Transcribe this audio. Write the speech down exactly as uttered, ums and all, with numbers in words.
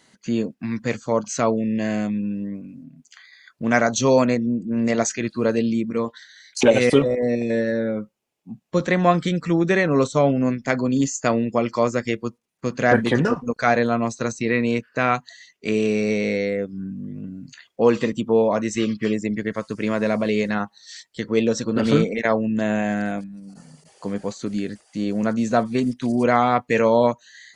Sì, un- per forza un, ehm, una ragione n- nella scrittura del libro. Certo. E potremmo anche includere, non lo so, un antagonista, un qualcosa che po- potrebbe Perché tipo no? bloccare la nostra sirenetta e mm, oltre tipo ad esempio l'esempio che hai fatto prima della balena, che quello secondo me Mhm. era un, ehm, come posso dirti, una disavventura, però